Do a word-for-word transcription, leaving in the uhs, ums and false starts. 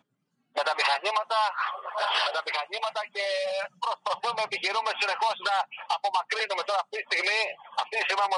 με τα μηχανήματα, με τα μηχανήματα και προσπαθούμε, επιχειρούμε συνεχώς να απομακρύνουμε τώρα αυτή τη στιγμή, αυτή τη στιγμή